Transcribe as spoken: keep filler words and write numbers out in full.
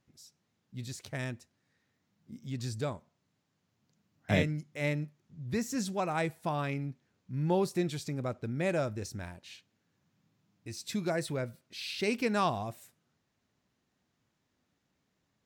You just can't. You just don't. Right. And and this is what I find most interesting about the meta of this match. Is two guys who have shaken off